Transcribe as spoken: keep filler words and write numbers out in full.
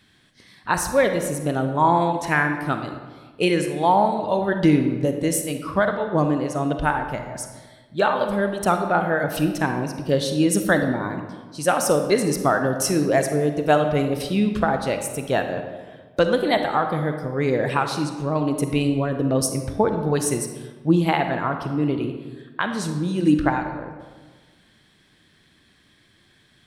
I swear this has been a long time coming. It is long overdue that this incredible woman is on the podcast. Y'all have heard me talk about her a few times because she is a friend of mine. She's also a business partner too, as we're developing a few projects together. But looking at the arc of her career, how she's grown into being one of the most important voices we have in our community, I'm just really proud of her.